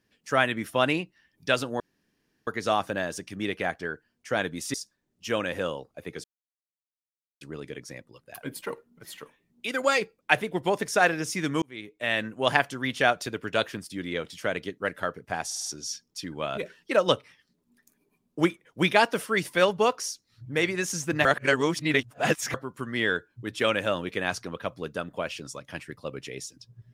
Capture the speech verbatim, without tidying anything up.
trying to be funny doesn't work, work as often as a comedic actor trying to be serious. Jonah Hill, I think, is a really good example of that. It's true. It's true. Either way, I think we're both excited to see the movie, and we'll have to reach out to the production studio to try to get red carpet passes to, uh, yeah. you know, look, we we got the free Phil books. Maybe this is the next. We need a red carpet premiere with Jonah Hill, and we can ask him a couple of dumb questions like Country Club adjacent.